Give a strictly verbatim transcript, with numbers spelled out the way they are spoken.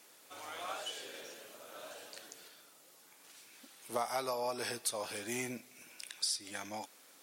و علی آله طاهرین سیما